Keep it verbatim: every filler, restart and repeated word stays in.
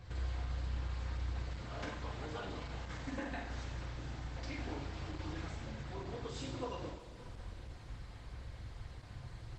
結構飛んでますね。もっと進行だと。